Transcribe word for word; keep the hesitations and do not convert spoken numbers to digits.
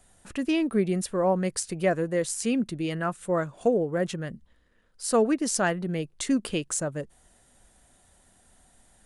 After the ingredients were all mixed together, there seemed to be enough for a whole regiment, so we decided to make two cakes of it.